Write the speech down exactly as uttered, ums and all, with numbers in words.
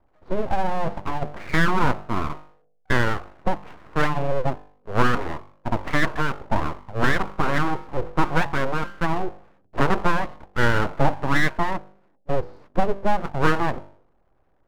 He is a powerful, uh, six-frame runner. The top uphill. A lot of flowers and footwork on that frame. Good burst, uh, good blocker. Instinctive runner.